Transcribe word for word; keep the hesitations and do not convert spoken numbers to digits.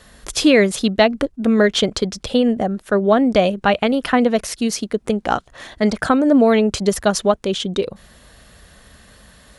With tears, he begged the merchant to detain them for one day by any kind of excuse he could think of, and to come in the morning to discuss what they should do.